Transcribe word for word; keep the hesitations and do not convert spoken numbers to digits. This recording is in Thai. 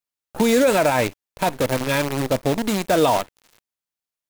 คุยเรื่องอะไรท่านก็ทำงานกับผมดีตลอด